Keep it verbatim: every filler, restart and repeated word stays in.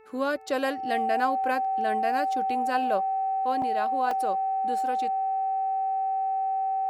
हुआ चलल लंडना उपरांत लंडनांत शूटिंग जाल्लो हो निराहुआचो दुसरो चित्रपट.